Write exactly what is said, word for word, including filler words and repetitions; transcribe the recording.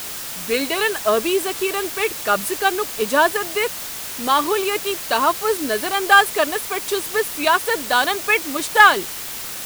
बिल्डरन ٲبی ذخیرن پٮ۪ٹھ قبضہٕ کرنُک اجازت دِتھ ماحولیٲتی تحفظ نظر انداز کرنس پٮ۪ٹھ چھُس بہٕ سیاست دانن پٮ۪ٹھ مشتعل۔